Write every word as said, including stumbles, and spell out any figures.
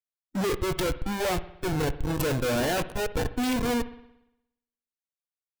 hiyo itakuwa unatunza ndoa yako kwa hivyo